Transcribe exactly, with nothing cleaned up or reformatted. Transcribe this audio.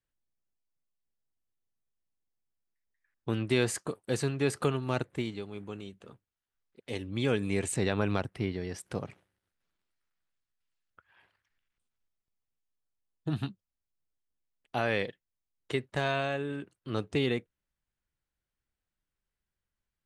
Un dios, co- es un dios con un martillo muy bonito. El Mjolnir se llama el martillo y es Thor. A ver, ¿qué tal? No te diré,